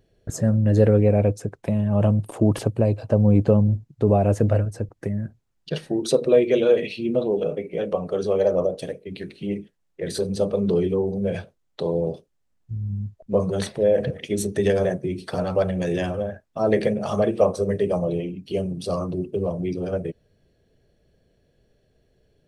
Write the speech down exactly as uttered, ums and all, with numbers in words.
जैसे हम नज़र वगैरह रख सकते हैं, और हम फूड सप्लाई ख़त्म हुई तो हम दोबारा से भर सकते हैं। यार फूड सप्लाई के लिए ही मैं सोच रहा था कि यार बंकर्स वगैरह ज्यादा अच्छे रहेंगे, क्योंकि यार सिंस अपन दो ही लोग होंगे तो हम्म, बंकर्स पे एटलीस्ट इतनी जगह रहती है कि खाना पानी मिल जाए हमें। हाँ लेकिन हमारी प्रॉक्सिमिटी कम हो जाएगी कि हम ज्यादा दूर पे zombies वगैरह देख।